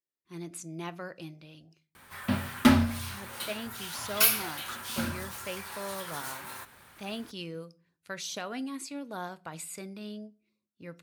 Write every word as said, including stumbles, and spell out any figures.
and it's never ending. God, thank you so much for your faithful love. Thank you for showing us your love by sending your